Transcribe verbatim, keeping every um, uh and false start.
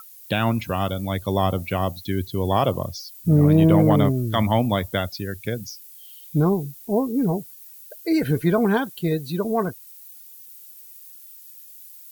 downtrodden like a lot of jobs do to a lot of us. You know, mm. and you don't want to come home like that to your kids. No. Or, you know, if, if you don't have kids, you don't want to